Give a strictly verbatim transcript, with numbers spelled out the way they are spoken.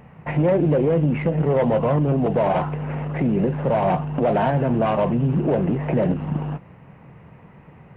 أحياء ليالي شهر رمضان المبارك في مصر والعالم العربي والإسلامي.